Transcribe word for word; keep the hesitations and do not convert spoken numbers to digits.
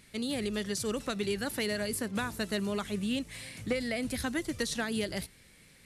لمجلس أوروبا بالإضافة إلى رئيسة بعثة الملاحظين للانتخابات التشريعية الأخيرة.